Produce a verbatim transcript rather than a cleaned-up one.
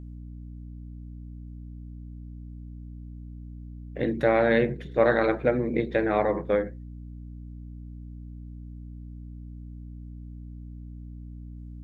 انت ايه بتتفرج على افلام ايه تاني عربي طيب؟